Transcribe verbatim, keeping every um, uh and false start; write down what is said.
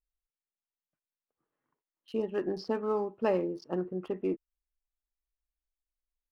She has written several plays and contributed